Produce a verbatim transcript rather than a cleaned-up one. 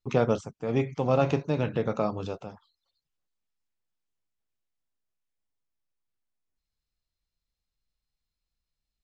क्या कर सकते हैं अभी, तुम्हारा कितने घंटे का काम हो जाता है?